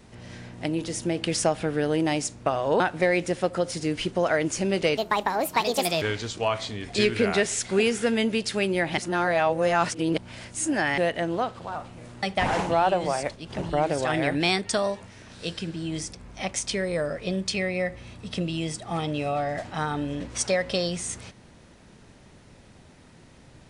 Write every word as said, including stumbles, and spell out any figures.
And you just make yourself a really nice bow. Not very difficult to do. People are intimidated by bows, but intimidated. They're just watching you do You can that. just squeeze them in between your hands. It's not good. And look, wow. Like that can I brought be used, a wire. It can be used a wire. on your mantle. It can be used exterior or interior. It can be used on your um, staircase.